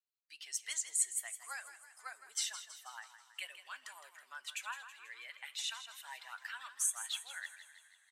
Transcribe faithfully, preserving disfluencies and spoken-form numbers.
Because businesses that grow, grow with Shopify. Get a one dollar per month trial period at shopify dot com slash work.